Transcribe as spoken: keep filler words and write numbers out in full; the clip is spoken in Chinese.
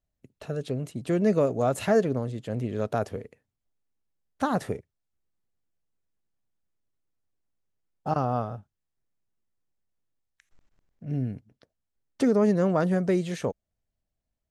它的整体就是那个我要猜的这个东西，整体就叫大腿。大腿啊啊，嗯，这个东西能完全背一只手。